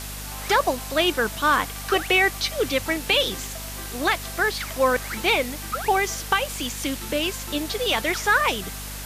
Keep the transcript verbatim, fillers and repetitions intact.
Double flavor pot could bear two different base. Let's first pour, then pour spicy soup base into the other side.